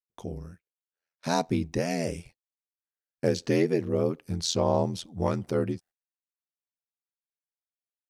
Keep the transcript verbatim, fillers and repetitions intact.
chord. Happy day! As David wrote in Psalms one thirty-three,